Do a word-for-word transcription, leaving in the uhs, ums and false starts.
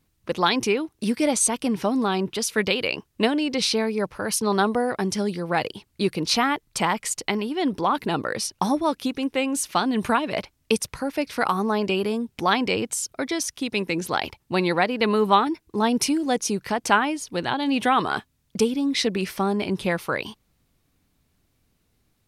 With Line two, you get a second phone line just for dating. No need to share your personal number until you're ready. You can chat, text, and even block numbers, all while keeping things fun and private. It's perfect for online dating, blind dates, or just keeping things light. When you're ready to move on, Line two lets you cut ties without any drama. Dating should be fun and carefree.